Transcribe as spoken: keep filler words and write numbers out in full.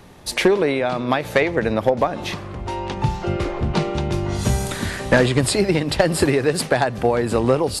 It's truly um, my favorite in the whole bunch. Now, as you can see, the intensity of this bad boy is a little